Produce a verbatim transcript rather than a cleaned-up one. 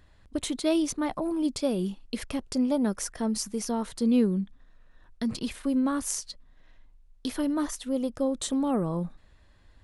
But today is my only day if Captain Lennox comes this afternoon, and if we must, if I must really go tomorrow.